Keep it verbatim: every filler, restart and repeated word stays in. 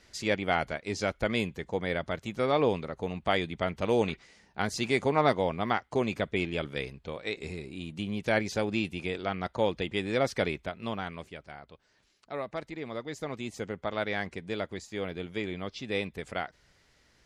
sia arrivata esattamente come era partita da Londra, con un paio di pantaloni anziché con una gonna, ma con i capelli al vento, e, e i dignitari sauditi che l'hanno accolta ai piedi della scaletta non hanno fiatato. Allora partiremo da questa notizia per parlare anche della questione del velo in Occidente fra